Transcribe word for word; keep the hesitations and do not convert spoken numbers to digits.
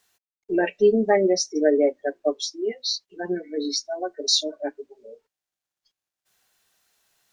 Martin va enllestir la lletra en pocs dies i van enregistrar la cançó ràpidament.